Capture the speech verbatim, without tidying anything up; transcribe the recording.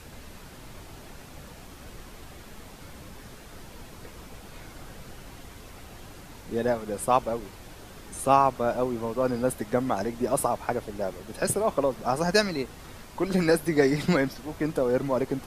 يا لهوي ده صعب قوي، صعب قوي. موضوع ان الناس تتجمع عليك دي اصعب حاجه في اللعبه. بتحس ان هو خلاص اصل هتعمل ايه؟ كل الناس دي جايين ويمسكوك انت ويرموا عليك انت